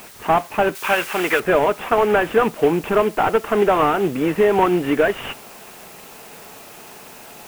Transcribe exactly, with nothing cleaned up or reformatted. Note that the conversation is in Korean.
사팔팔삼님께서요. 창원 날씨는 봄처럼 따뜻합니다만 미세먼지가